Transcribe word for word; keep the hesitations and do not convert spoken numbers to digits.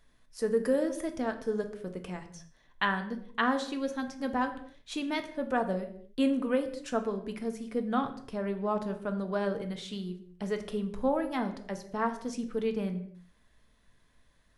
So the girl set out to look for the cat, and as she was hunting about, she met her brother in great trouble because he could not carry water from the well in a sheaf, as it came pouring out as fast as he put it in.